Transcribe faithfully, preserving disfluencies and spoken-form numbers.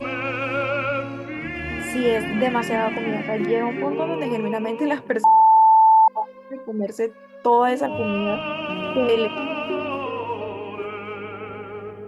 Si es demasiada comida, o sea, llega un punto donde genuinamente las personas de comerse toda esa comida que le